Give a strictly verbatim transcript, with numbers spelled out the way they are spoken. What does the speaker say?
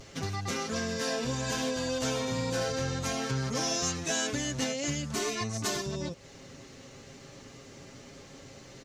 Nunca me dejes.